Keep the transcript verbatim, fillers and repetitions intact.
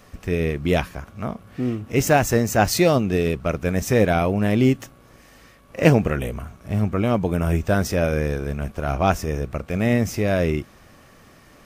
este, viaja, ¿no? Mm. Esa sensación de pertenecer a una élite es un problema, es un problema porque nos distancia de, de nuestras bases de pertenencia y